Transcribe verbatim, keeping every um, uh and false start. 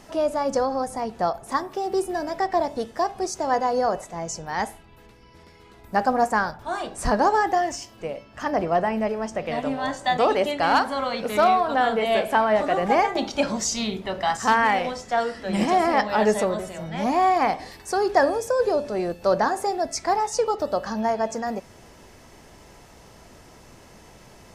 経済情報サイト産経ビズの中からピックアップした話題をお伝えします。中村さん、はい、佐川男子ってかなり話題になりましたけれども、ね、どうですか？イケメン揃いということで、そうなんです。爽やかでね、この方に来てほしいとか指名をしちゃうという女性もいらっしゃいますよね。そうね、そういった運送業というと男性の力仕事と考えがちなんです。